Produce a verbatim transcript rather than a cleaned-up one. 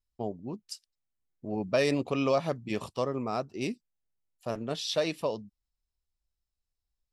موجود، وباين كل واحد بيختار الميعاد ايه، فالناس شايفة